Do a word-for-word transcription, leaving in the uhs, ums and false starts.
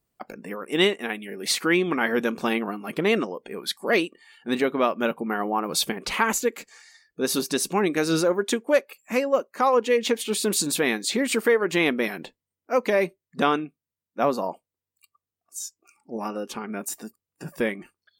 happened. They were in it, and I nearly screamed when I heard them playing Run Like an Antelope. It was great, and the joke about medical marijuana was fantastic, but this was disappointing because it was over too quick. Hey, look, college-age hipster Simpsons fans, here's your favorite jam band. Okay, done. That was all. That's, a lot of the time, that's the, the thing.